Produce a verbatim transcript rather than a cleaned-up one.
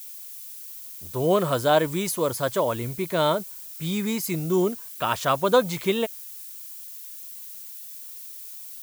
दोन हजार वीस वर्साच्या ऑलिंपिकांत पी.व्ही. सिंधून कांशा पदक जिखिल्लें.